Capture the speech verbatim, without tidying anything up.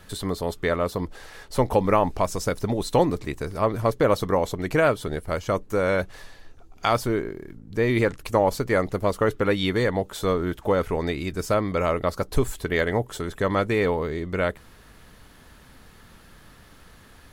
som en sån spelare som, som kommer att anpassa sig efter motståndet lite. Han, han spelar så bra som det krävs ungefär. Så att eh, alltså, det är ju helt knasigt egentligen, för han ska ju spela J V M också, utgår jag från, i, i december här. En ganska tuff turnering också. Vi ska ha med det och i beräkning.